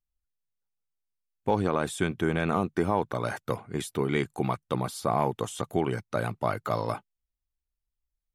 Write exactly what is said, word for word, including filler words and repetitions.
Pohjalaissyntyinen Antti Hautalehto istui liikkumattomassa autossa kuljettajan paikalla.